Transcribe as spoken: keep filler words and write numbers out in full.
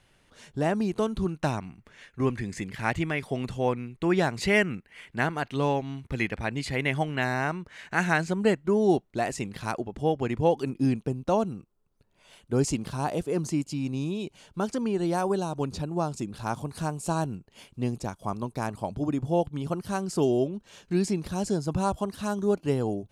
และมีต้นทุนต่ำรวมถึงสินค้าที่ไม่คงทนตัวอย่างเช่นน้ำอัดลมผลิตภัณฑ์ที่ใช้ในห้องน้ำอาหารสำเร็จรูปและสินค้าอุปโภคบริโภคอื่นๆเป็นต้นโดยสินค้า เอฟ เอ็ม ซี จี นี้มักจะมีระยะเวลาบนชั้นวางสินค้าค่อนข้างสั้นเนื่องจากความต้องการของผู้บริโภคมีค่อนข้างสูงหรือสินค้าเสื่อมสภาพค่อนข้างรวดเร็ว